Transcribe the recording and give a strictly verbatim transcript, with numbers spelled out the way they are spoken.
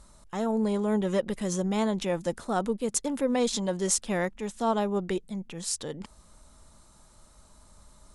I only learned of it because the manager of the club who gets information of this character thought I would be interested.